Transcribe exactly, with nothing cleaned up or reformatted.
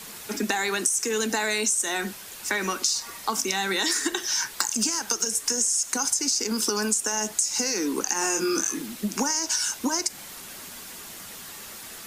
up in Bury, went to school in Bury, so very much of the area. Yeah, but there's the Scottish influence there too. Um, where, where